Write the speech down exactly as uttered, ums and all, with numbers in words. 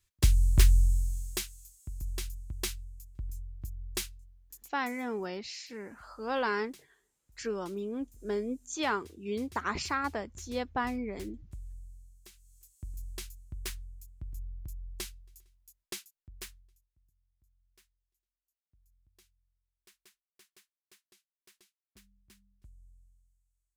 范认为是荷兰者名门将云达沙的接班人。